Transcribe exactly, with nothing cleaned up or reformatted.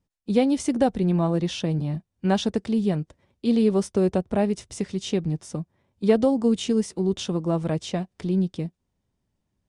Я не всегда принимала решение, наш это клиент, или его стоит отправить в психлечебницу. Я долго училась у лучшего главврача клиники.